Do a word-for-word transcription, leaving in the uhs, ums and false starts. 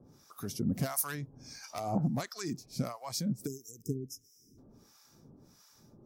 Christian McCaffrey. Uh, Mike Leach, uh, Washington State head coach.